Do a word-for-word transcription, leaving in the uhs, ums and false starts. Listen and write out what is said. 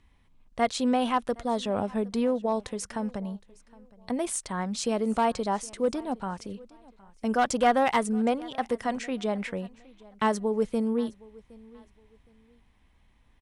that she may have the pleasure of her dear Walter's company, and this time she had invited us to a dinner party, and got together as many of the country gentry as were within reach.